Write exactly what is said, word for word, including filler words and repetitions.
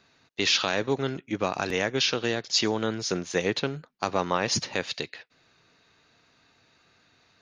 Beschreibungen über allergische Reaktionen sind selten, aber meist heftig.